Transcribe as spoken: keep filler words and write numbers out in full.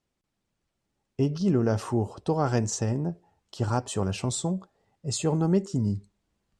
Egil Ólafur Thorarinsson, qui rappe sur la chanson, est surnommé Tiny.